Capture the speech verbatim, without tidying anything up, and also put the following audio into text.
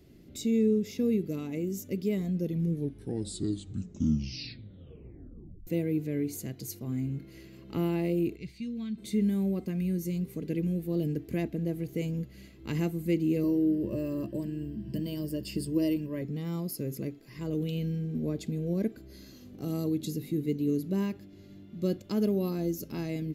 to show you guys again the removal process, because very very satisfying. I if you want to know what I'm using for the removal and the prep and everything, I have a video uh, on the nails that she's wearing right now, so it's like Halloween watch me work, uh, which is a few videos back. But otherwise I am